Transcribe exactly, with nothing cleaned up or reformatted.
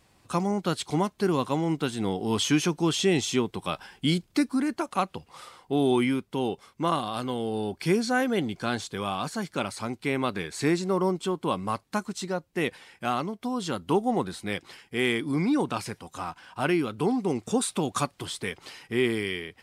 若者たち、困ってる若者たちの就職を支援しようとか言ってくれたかというと、まあ、あの経済面に関しては朝日から産経まで政治の論調とは全く違って、あの当時はどこもですね、えー、海を出せとか、あるいはどんどんコストをカットして、えー